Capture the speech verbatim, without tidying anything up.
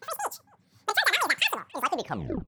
The first stage, the turns that not only is not possible, it is likely to be